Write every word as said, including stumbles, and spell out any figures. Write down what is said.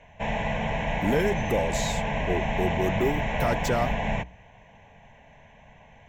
Lagos bụ obodo kacha